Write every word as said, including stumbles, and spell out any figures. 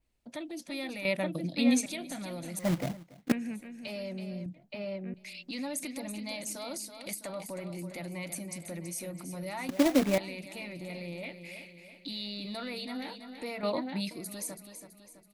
O tal vez voy a leer algo, ¿no? Y ni siquiera tan adolescente. Ujú. Em, em, y una vez que terminé esos, estaba por el internet sin supervisión, como de, ay, ¿qué debería leer? ¿Qué debería leer? Y no leí nada, pero vi justo esa.